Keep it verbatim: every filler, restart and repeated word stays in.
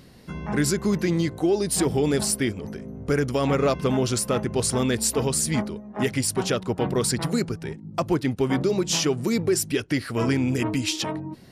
Ризикуйте ніколи цього не встигнути. Перед вами раптом може стати посланець з того світу, який спочатку попросить випити, а потім повідомить, що ви без п'яти хвилин небіжчик.